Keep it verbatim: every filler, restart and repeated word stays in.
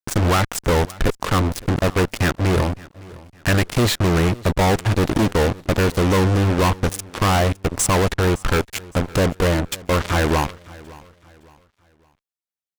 and wax-filled pick crumbs from every camp meal, and occasionally a bald-headed eagle utters a lonely, raucous cry from solitary perch of dead branch or high rock.